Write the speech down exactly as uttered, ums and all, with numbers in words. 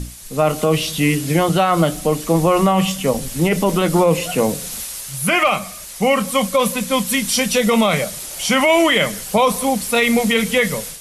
wartości związane z polską wolnością, z niepodległością. Wzywam twórców Konstytucji trzeciego maja. Przywołuję posłów Sejmu Wielkiego.